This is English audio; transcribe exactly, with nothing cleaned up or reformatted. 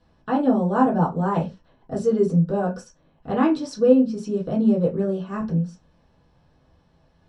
I know a lot about life, as it is in books, and I'm just waiting to see if any of it really happens.